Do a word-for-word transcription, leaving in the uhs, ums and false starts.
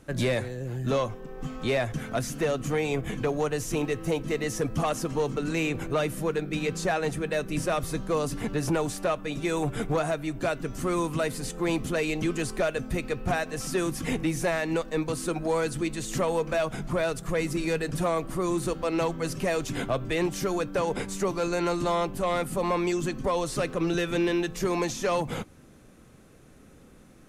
Yeah, look, yeah, I still dream. The world seem to think that it's impossible to believe life wouldn't be a challenge without these obstacles. There's no stopping you. What have you got to prove? Life's a screenplay and you just gotta pick a path that suits. These ain't nothing but some words we just throw about. Crowds crazier than Tom Cruise up on Oprah's couch. I've been through it though, struggling a long time for my music, bro. It's like I'm living in the Truman Show.